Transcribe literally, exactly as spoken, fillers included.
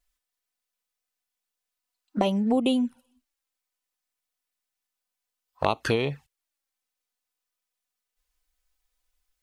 bánh pudding, 와플,